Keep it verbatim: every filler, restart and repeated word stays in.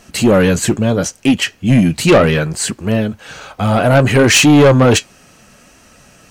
T R A N Superman. That's H U U T R A N Superman. Uh, and I'm Hiroshi. Um, uh,